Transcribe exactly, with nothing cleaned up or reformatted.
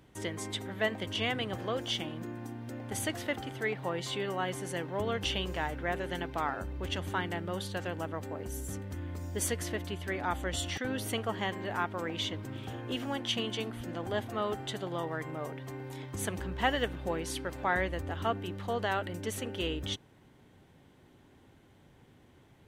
To prevent the jamming of load chain, the six fifty-three hoist utilizes a roller chain guide rather than a bar, which you'll find on most other lever hoists. The six fifty-three offers true single-handed operation, even when changing from the lift mode to the lowering mode. Some competitive hoists require that the hub be pulled out and disengaged